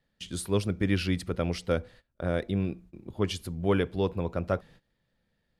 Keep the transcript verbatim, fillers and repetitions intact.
сложно пережить, потому что э, им хочется более плотного контакта.